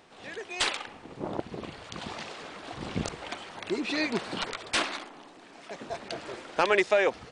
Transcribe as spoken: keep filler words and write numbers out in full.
Shoot again. Keep shooting. How many fell?